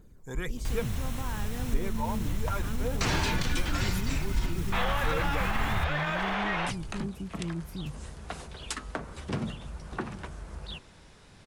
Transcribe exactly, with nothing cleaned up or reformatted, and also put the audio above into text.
Rekke. Det var mye arbeid.